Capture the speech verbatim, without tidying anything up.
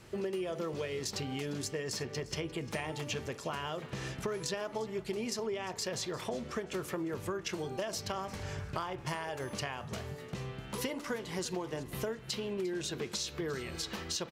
Many other ways to use this and to take advantage of the cloud. For example, you can easily access your home printer from your virtual desktop, iPad, or tablet. ThinPrint has more than thirteen years of experience